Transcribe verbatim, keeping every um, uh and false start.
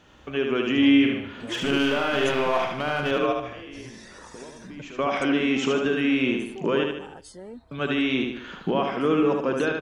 الرجيم بسم الله الرحمن الرحيم اشرح لي صدري ويسر لي أمري واحلل عقدة